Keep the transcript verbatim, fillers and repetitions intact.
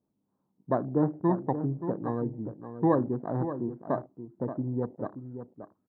But there's no stopping technology, so I guess I have to start setting earplugs.